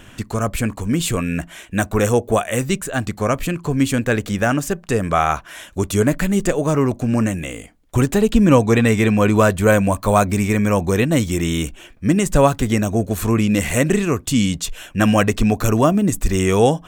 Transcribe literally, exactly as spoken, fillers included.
Anti-Corruption Commission na kureho kwa Ethics Anti-Corruption Commission tariki ithano Septemba gutionekanite ugaruruku munene. Kuri tariki mirongo iri na igiri mweri wa Julai mwaka wa ngiri igiri mirongo iri na igiri, Minister wa kigina guku bururi-ini Henry Rotich na mwandiki mukaru wa ministry iyo